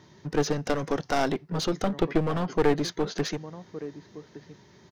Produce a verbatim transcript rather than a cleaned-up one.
presentano portali, ma soltanto più monofore disposte simultaneamente.